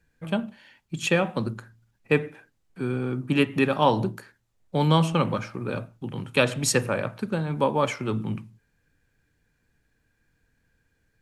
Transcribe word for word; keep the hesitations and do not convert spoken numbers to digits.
hiç şey yapmadık. Hep e, biletleri aldık. Ondan sonra başvuruda yap, bulunduk. Gerçi bir sefer yaptık. Hani ba- başvuruda bulunduk.